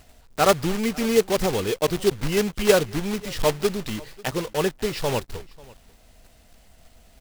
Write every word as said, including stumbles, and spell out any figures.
তারা দুর্নীতি নিয়ে কথা বলে, অথচ বিএনপি আর দুর্নীতি শব্দ দুটি এখন অনেকটাই সমর্থক।